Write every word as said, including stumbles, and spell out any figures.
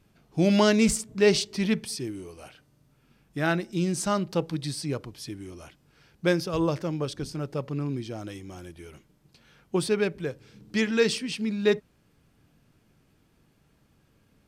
humanistleştirip seviyorlar. Yani insan tapıcısı yapıp seviyorlar. Bense Allah'tan başkasına tapınılmayacağına iman ediyorum. O sebeple Birleşmiş Millet